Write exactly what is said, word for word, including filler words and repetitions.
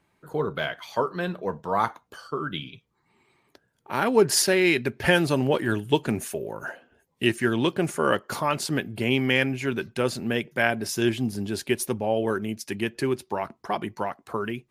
quarterback, Hartman or Brock Purdy? I would say it depends on what you're looking for. If you're looking for a consummate game manager that doesn't make bad decisions and just gets the ball where it needs to get to, it's Brock, probably Brock Purdy.